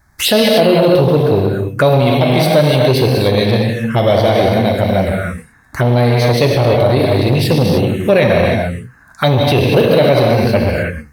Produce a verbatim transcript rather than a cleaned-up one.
फिसाय आरो गथ'फोरखौ गावनि पाकिस्तानी गोसो थोलायनायजों हाबा जाहैनो नागारनानै थांनाय सासे भारतारि आइजोनि सोमोन्दै फरायनानै आं जोबोद रागा जोंनो ओंखारदों।